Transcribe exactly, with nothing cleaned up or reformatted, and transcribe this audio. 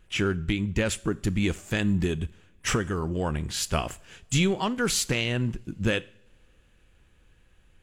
You're being desperate to be offended, trigger warning stuff. Do you understand that